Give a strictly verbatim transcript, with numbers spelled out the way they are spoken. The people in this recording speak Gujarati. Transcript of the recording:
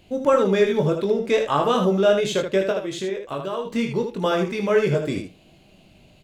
હું પણ ઉમેર્યું હતું કે આવા હુમલાની શક્યતા વિશે અગાઉથી ગુપ્ત માહિતી મળી હતી.